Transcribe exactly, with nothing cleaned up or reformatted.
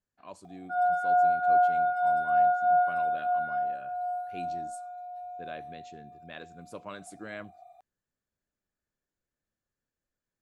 I also do consulting and coaching online. So you can find all that on my uh, pages that I've mentioned. Madison himself on Instagram.